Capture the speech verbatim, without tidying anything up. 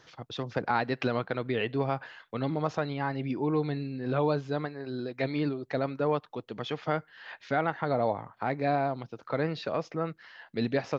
بشوفهم في القعدات لما كانوا بيعيدوها، وان هم مثلا يعني بيقولوا من اللي هو الزمن الجميل والكلام دوت، كنت بشوفها فعلا حاجة روعة، حاجة ما تتقارنش اصلا باللي بيحصل